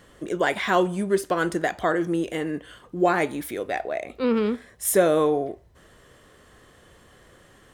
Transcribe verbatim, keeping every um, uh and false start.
like how you respond to that part of me and why you feel that way. Mm-hmm. So